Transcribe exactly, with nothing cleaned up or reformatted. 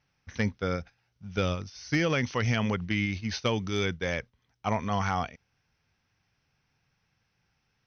I think the the ceiling for him would be he's so good that I don't know how